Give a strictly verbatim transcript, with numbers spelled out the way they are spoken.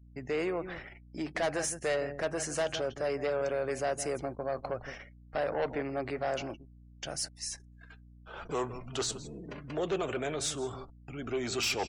ideju i kada ste, kada se začela ta ideja o realizaciji jednog ovako pa je obimnog i važnog časopisa? Da su, Moderna vremena su prvi broj izašao